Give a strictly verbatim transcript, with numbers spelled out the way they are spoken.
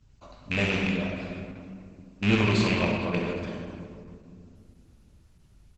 L'avenir, nous ne le ressentons dans les doctrines.